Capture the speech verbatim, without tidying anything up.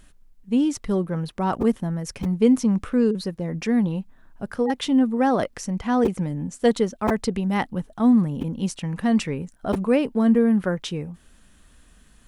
These pilgrims brought with them as convincing proofs of their journey a collection of relics and talismans such as are to be met with only in Eastern countries, of great wonder and virtue.